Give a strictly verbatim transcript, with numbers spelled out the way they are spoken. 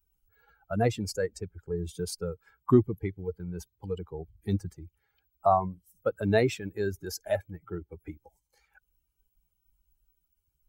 A nation state typically is just a group of people within this political entity. Um, but a nation is this ethnic group of people.